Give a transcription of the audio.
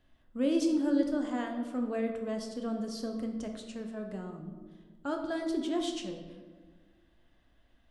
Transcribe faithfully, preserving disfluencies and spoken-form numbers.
Raising her little hand from where it rested on the silken texture of her gown, outlined a gesture